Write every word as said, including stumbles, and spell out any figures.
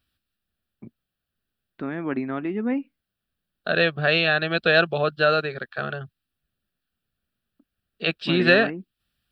तुम्हें बड़ी नॉलेज है भाई। अरे भाई आने में तो यार बहुत ज्यादा देख रखा है मैंने। एक चीज बढ़िया है, भाई।